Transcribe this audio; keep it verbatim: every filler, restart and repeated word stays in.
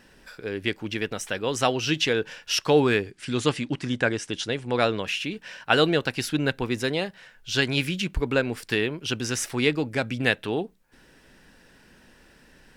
wieku dziewiętnastego, założyciel szkoły filozofii utylitarystycznej w moralności, ale on miał takie słynne powiedzenie, że nie widzi problemu w tym, żeby ze swojego gabinetu